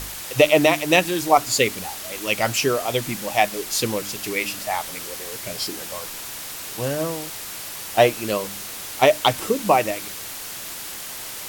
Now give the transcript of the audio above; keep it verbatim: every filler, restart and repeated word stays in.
And that and that there's a lot to say for that, right? Like, I'm sure other people had similar situations happening where they were kind of sitting there going, well, I, you know, I, I could buy that